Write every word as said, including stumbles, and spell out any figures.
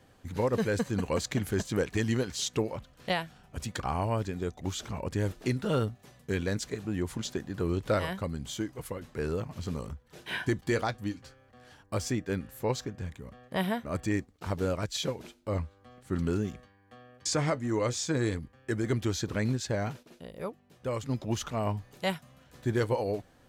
Hvor der er plads til en Roskilde Festival, det er alligevel stort. Ja. Og de graver, den der grusgrav, og det har ændret øh, landskabet jo fuldstændig derude. Der ja. er kommet en sø, hvor folk bader og sådan noget. Det, det er ret vildt at se den forskel, det har gjort. Aha. Og det har været ret sjovt at følge med i. Så har vi jo også, øh, jeg ved ikke om du har set Ringenes Herre? Øh, jo. Der er også nogle grusgrave. Ja. Det er der, hvor